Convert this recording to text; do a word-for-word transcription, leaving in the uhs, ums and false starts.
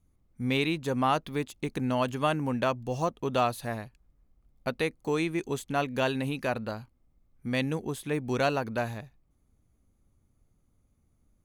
ਮੇਰੀ ਜਮਾਤ ਵਿੱਚ ਇੱਕ ਨੌਜਵਾਨ ਮੁੰਡਾ ਬਹੁਤ ਉਦਾਸ ਹੈ ਅਤੇ ਕੋਈ ਵੀ ਉਸ ਨਾਲ ਗੱਲ ਨਹੀਂ ਕਰਦਾ। ਮੈਨੂੰ ਉਸ ਲਈ ਬੁਰਾ ਲੱਗਦਾ ਹੈ।